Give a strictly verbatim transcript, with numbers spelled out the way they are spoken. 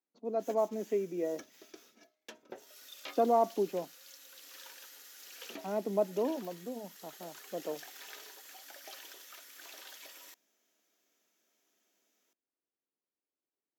बोला तब आपने सही दिया है। चलो आप पूछो। हाँ तो मत दो मत दो। हाँ हाँ बताओ।